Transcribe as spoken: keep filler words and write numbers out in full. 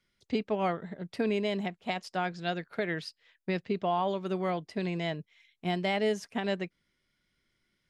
People are tuning in, have cats, dogs, and other critters. We have people all over the world tuning in. And that is kind of the